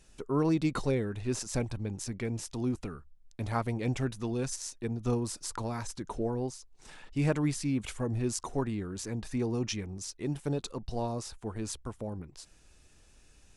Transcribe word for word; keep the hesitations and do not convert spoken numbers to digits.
early declared his sentiments against Luther, and having entered the lists in those scholastic quarrels, he had received from his courtiers and theologians infinite applause for his performance.